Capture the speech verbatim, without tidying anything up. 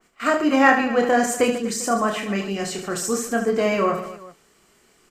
Happy to have you with us. Thank you so much for making us your first listen of the day, or